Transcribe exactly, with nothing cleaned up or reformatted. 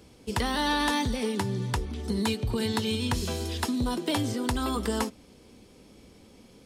Darling, ni kweli mapenzi unoga